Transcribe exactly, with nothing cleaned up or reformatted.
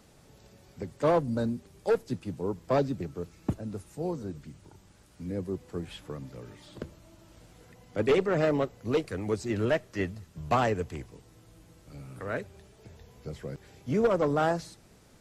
The government of the people, by the people, and for the people, never purged from theirs. But Abraham Lincoln was elected by the people, uh, correct? That's right. You are the last